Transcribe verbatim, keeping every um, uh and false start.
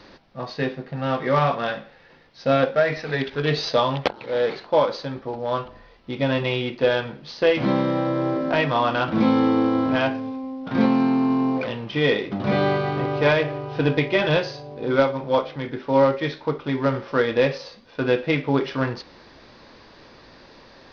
I'll see if I can help you out, mate. So basically for this song, uh, it's quite a simple one. You're going to need um, C, A minor, F and G. Okay, for the beginners who haven't watched me before, I'll just quickly run through this. For the people which are in